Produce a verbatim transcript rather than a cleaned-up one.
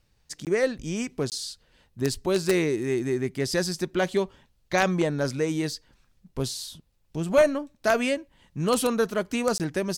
Esquivel, y pues después de, de, de que se hace este plagio, cambian las leyes, pues, pues bueno, está bien, no son retroactivas, el tema es